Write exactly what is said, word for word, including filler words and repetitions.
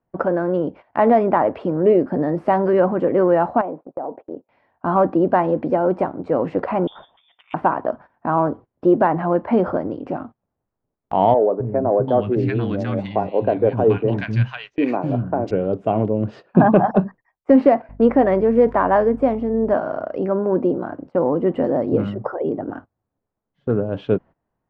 可能你按照你打的频率，可能三个月或者六个月换一次胶皮，然后底板也比较有讲究，是看你打法的，然后底板它会配合你这样。哦，我的天哪，我胶皮已经换，我感觉它已经浸满了汗水和脏东西。就是你可能就是达到一个健身的一个目的嘛，就我就觉得也是可以的嘛。嗯、是的，是的。